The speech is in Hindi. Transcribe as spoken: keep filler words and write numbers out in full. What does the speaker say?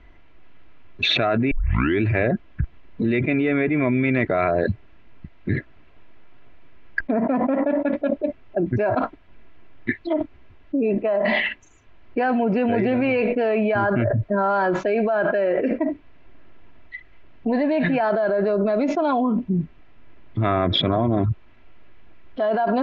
शादी है, लेकिन ये मेरी मम्मी ने कहा है। अच्छा ठीक है। क्या मुझे मुझे भी एक याद, हाँ सही बात है। मुझे भी एक याद आ रहा है जो मैं भी सुनाऊं। हाँ आप सुनाओ ना। शायद आपने